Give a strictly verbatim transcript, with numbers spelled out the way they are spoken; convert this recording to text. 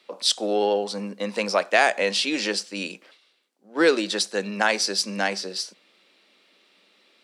schools and, and things like that. And she was just the, really just the nicest, nicest